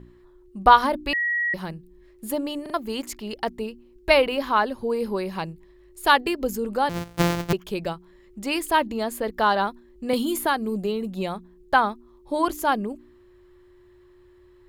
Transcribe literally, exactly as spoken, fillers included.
ਬਾਹਰ ਭੇਜ ਦਿੱਤੇ ਹਨ। ਜ਼ਮੀਨਾਂ ਵੇਚ ਕੇ ਅਤੇ ਭੈੜੇ ਹਾਲ ਹੋਏ ਹੋਏ ਹਨ। ਸਾਡੇ ਬਜ਼ੁਰਗਾਂ ਨੂੰ ਕੌਣ ਦੇਖੇਗਾ? ਜੇ ਸਾਡੀਆਂ ਸਰਕਾਰਾਂ ਨਹੀਂ ਸਾਨੂੰ ਦੇਣਗੀਆਂ ਤਾਂ ਹੋਰ ਸਾਨੂੰ